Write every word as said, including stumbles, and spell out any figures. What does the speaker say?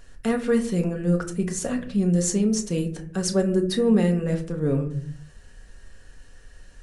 Everything looked exactly in the same state as when the two men left the room.